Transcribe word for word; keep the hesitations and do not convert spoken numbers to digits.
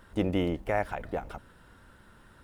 ยินดีแก้ไขทุกอย่างครับ